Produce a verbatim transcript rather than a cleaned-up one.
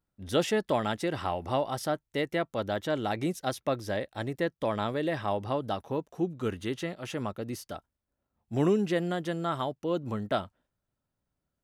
जशे तोंडाचेर हावभाव आसात ते त्या पदाच्या लागींच आसपाक जाय आनी ते तोंडावेले हावभाव दाखोवप खूब गरजेचें अशें म्हाका दिसता. म्हणून जेन्ना जेन्ना हांव पद म्हणटां